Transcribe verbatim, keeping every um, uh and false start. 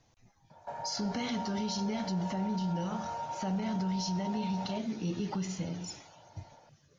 Son père est originaire d'une famille du Nord, sa mère d'origine américaine et écossaise.